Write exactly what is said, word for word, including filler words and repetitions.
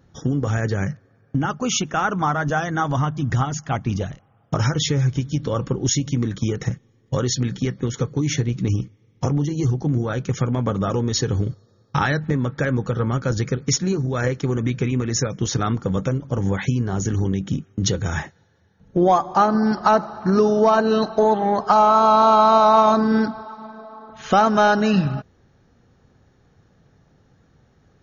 खून बहाया जाए, ना कोई शिकार मारा जाए, ना वहां की घास काटी जाए, और हर शय हकीकी तौर पर उसी की मिल्कियत है और इस मिल्कियत में उसका कोई शरीक नहीं, और मुझे ये हुक्म हुआ है कि फर्मा बरदारों में से रहूं। आयत में मक्का मुकर्रमा का जिक्र इसलिए हुआ है कि वो नबी करीम अलैहिस्सलाम का वतन और वही नाजिल होने की जगह है। वअन अत्लुअल कुरआन फमन